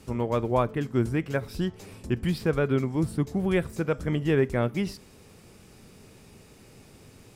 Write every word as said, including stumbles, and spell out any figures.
On aura droit à quelques éclaircies et puis ça va de nouveau se couvrir cet après-midi avec un risque